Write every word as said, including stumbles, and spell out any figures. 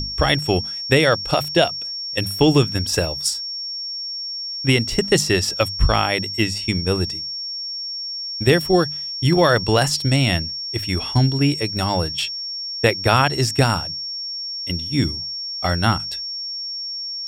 Prideful, they are puffed up and full of themselves. The antithesis of pride is humility. Therefore, you are a blessed man if you humbly acknowledge that God is God and you are not.